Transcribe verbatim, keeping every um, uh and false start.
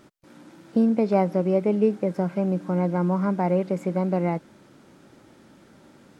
این به جذابیت لیگ اضافه می‌کند و ما هم برای رسیدن به رده